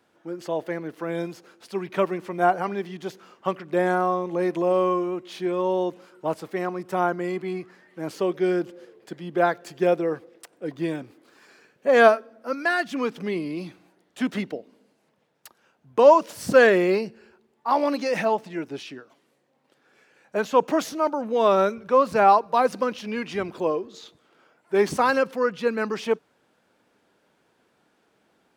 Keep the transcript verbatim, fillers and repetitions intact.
Went and saw family and friends, still recovering from that. How many of you just hunkered down, laid low, chilled, lots of family time maybe? Man, it's so good to be back together again. Hey, uh, imagine with me two people. Both say, I want to get healthier this year. And so person number one goes out, buys a bunch of new gym clothes. They sign up for a gym membership.